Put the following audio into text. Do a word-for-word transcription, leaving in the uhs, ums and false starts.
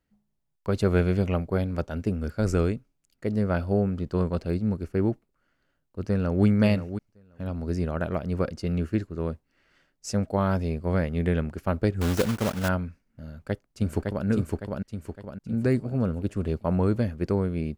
Quay trở về với việc làm quen và tán tỉnh người khác giới. Cách đây vài hôm thì tôi có thấy một cái Facebook có tên là Wingman hay là một cái gì đó đại loại như vậy trên newsfeed của tôi. Xem qua thì có vẻ như đây là một cái fanpage hướng dẫn các bạn nam à, cách chinh phục các bạn nữ, chinh phục các bạn, chinh phục các bạn. Đây cũng không phải là một cái chủ đề quá mới về với tôi, vì